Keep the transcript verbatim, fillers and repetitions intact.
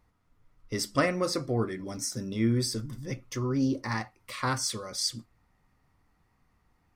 His plan was aborted once the news of the victory at Caseros